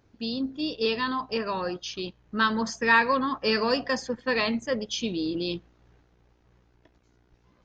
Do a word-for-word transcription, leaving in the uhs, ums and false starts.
I dipinti erano eroici, ma mostrarono eroica sofferenza di civili.